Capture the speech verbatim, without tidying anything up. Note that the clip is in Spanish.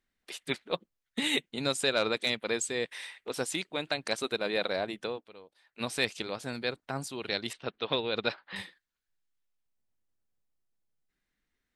título. Y no sé, la verdad que me parece, o sea, sí cuentan casos de la vida real y todo, pero no sé, es que lo hacen ver tan surrealista todo, ¿verdad?